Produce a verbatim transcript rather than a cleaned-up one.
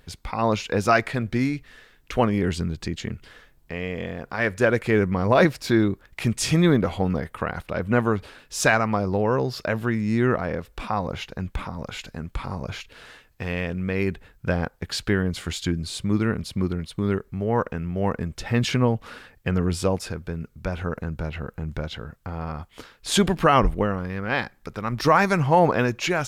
as polished as I can be twenty years into teaching. And I have dedicated my life to continuing to hone that craft. I've never sat on my laurels. Every year I have polished and polished and polished and made that experience for students smoother and smoother and smoother, more and more intentional, and the results have been better and better and better. Uh, super proud of where I am at, but then I'm driving home and it just